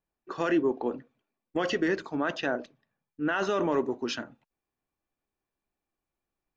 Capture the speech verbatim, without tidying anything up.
کاری بکن، ما که بهت کمک کردیم، نذار ما رو بکشن.